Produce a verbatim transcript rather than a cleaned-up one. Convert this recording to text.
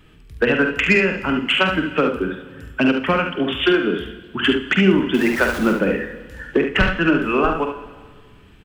They have a clear, untrusted focus and a product or service which appeals to their customer base. Their customers love what